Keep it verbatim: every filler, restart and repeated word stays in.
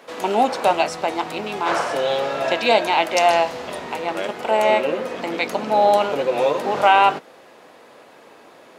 Menu juga nggak sebanyak ini, Mas. Jadi hanya ada ayam geprek, tempe kemul, urap.